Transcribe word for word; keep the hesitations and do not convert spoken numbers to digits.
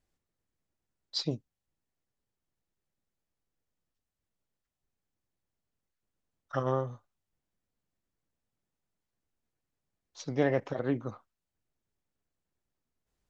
Sí, ah, eso tiene que estar rico.